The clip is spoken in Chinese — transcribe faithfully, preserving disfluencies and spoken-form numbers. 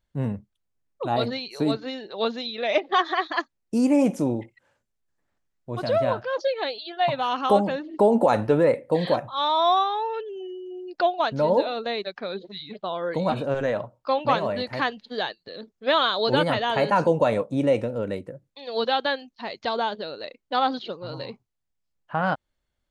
嗯，我是来，所以我是我是一类，一类组，我我觉得我个想一下，性很一类吧，好，可公是公馆对不对？公馆哦，嗯公馆其实是二，no，类的科系公馆是，sorry，二类哦，公没有诶，台，馆是看自然的，没有啦，我知道我跟你讲，台台大的是，大公馆有一类跟二类的嗯，我知道，但台交大是二类，交大是纯二类，哦，哈，